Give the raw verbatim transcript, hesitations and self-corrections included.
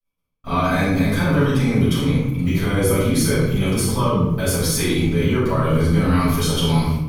uh, and and kind of everything in between. Because, like you said, you know, this club S F C that you're a part of has been around for such a long